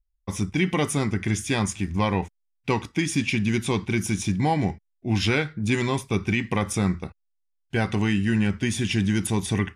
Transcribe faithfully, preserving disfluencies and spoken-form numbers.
двадцать три процента крестьянских дворов, то к тысяча девятьсот тридцать седьмому уже девяносто три процента. пятого июня тысяча девятьсот сорок